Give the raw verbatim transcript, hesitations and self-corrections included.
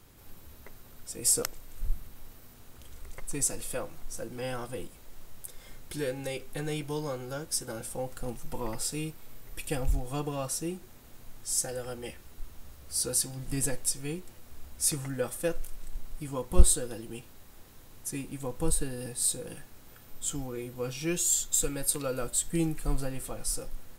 C'est ça. Tu sais, ça le ferme, ça le met en veille. Puis le Enable Unlock, c'est dans le fond quand vous brassez, puis quand vous rebrassez, ça le remet. Ça, si vous le désactivez, si vous le refaites, il va pas se rallumer. Tu sais, il va pas se, se s'ouvrir. Il va juste se mettre sur le lock screen quand vous allez faire ça.